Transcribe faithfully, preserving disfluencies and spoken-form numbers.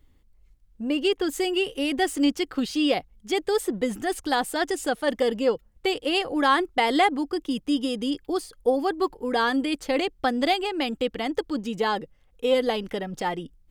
मिगी तुसें गी एह् दस्सने च खुशी ऐ जे तुस बिजनस क्लासा च सफर करगेओ ते एह् उड़ान पैह्लें बुक कीती गेदी उस ओवरबुक उड़ान दे छड़े पंदरें गै मिंटें परैंत्त पुज्जी जाग। एयरलाइन कर्मचारी